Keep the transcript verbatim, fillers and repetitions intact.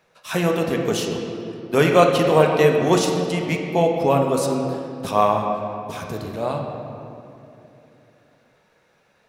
하여도 될 것이요 너희가 기도할 때 무엇이든지 믿고 구하는 것은 다 받으리라.